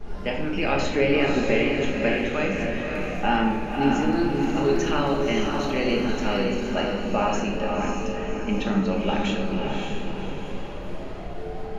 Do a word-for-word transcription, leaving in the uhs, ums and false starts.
Definitely Australia is a very better choice. Um, New Zealand hotel and Australian hotel is like vastly different in terms of luxury.